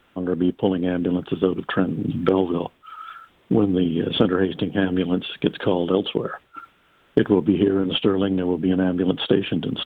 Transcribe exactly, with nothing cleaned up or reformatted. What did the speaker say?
I'm going to be pulling ambulances out of Trenton and Belleville when the uh, Centre Hastings ambulance gets called elsewhere. It will be here in Stirling. There will be an ambulance stationed in